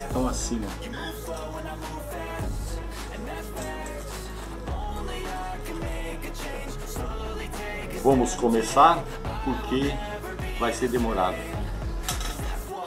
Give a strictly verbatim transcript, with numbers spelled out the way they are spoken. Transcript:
Então assim, ó. Vamos começar porque vai ser demorado.